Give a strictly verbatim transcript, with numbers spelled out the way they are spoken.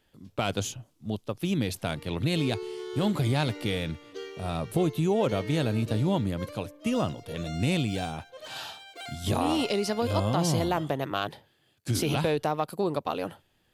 päätös, mutta viimeistään kello neljä, jonka jälkeen äh, voit juoda vielä niitä juomia, mitkä olet tilannut ennen neljää. Ja, niin, eli sä voit jaa. ottaa siihen lämpenemään, kyllä. siihen pöytään vaikka kuinka paljon.